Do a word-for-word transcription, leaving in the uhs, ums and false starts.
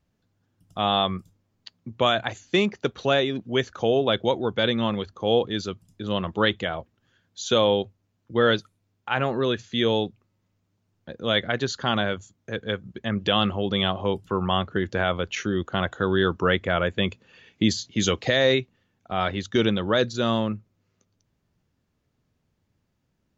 Um, but I think the play with Cole, like what we're betting on with Cole, is a is on a breakout. So whereas I don't really feel like I just kind of have, have, am done holding out hope for Moncrief to have a true kind of career breakout. I think he's he's okay. Uh, he's good in the red zone.